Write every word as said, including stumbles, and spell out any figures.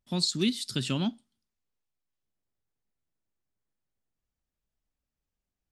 France, oui, très sûrement.